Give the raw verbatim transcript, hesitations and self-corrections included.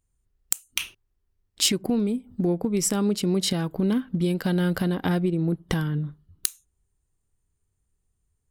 kikumi bw'okubisaamu kimu kyakuna byenkanankana abiri mu ttaano.